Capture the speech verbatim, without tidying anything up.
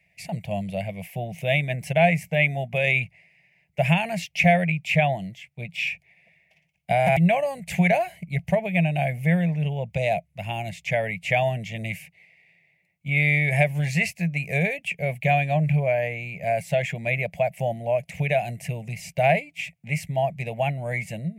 Sometimes I have a full theme, and today's theme will be the Harness Charity Challenge, which uh, if you're not on Twitter, you're probably going to know very little about the Harness Charity Challenge. And if you have resisted the urge of going onto a uh, social media platform like Twitter until this stage, this might be the one reason